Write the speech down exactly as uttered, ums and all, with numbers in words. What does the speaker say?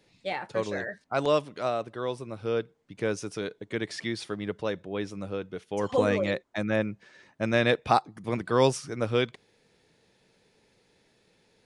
Yeah, for totally. Sure. I love uh, the Girls in the Hood because it's a, a good excuse for me to play Boys in the Hood before totally. playing it, and then and then it pop when the Girls in the Hood